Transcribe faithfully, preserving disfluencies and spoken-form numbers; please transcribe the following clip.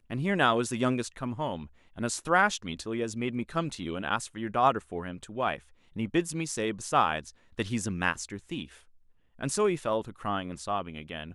And here now is the youngest come home, and has thrashed me till he has made me come to you and ask for your daughter for him to wife, and he bids me say, besides, that he's a master thief. And so he fell to crying and sobbing again,